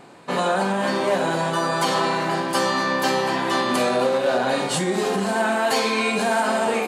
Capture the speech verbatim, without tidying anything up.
Melanjut hari-hari